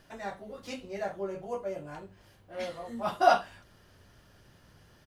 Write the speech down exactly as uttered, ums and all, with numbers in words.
เนี่ยกูก็คิดอย่างนี้แหละกูเลยพูดไปอย่างนั้นเออเขา